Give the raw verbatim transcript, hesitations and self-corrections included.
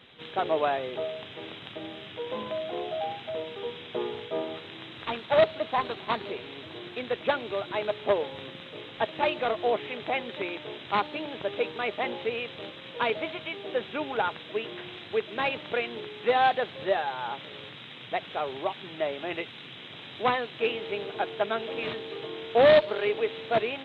Come away. I'm awfully fond of hunting. In the jungle I'm at home. A tiger or chimpanzee are things that take my fancy. I visited the zoo last week with my friend Ver de Ver. That's a rotten name, ain't it? While gazing at the monkeys, Aubrey whispered in.